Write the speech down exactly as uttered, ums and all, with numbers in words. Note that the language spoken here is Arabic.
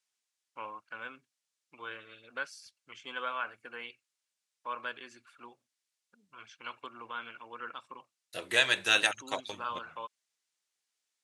آه تمام، وبس مشينا بقى بعد كده إيه، حوار بقى الإيزك فلو، مشيناه كله بقى من أوله لآخره، طب جامد، ده ليه علاقة والتولز بقى والحوار.